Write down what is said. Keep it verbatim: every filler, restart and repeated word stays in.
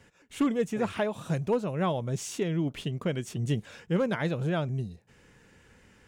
书里面其实还有很多种让我们陷入贫困的情境，有没有哪一种是让你